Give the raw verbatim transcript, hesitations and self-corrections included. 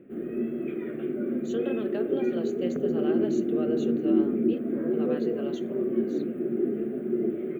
Són remarcables les testes alades situades sota el pit, a la base de les columnes.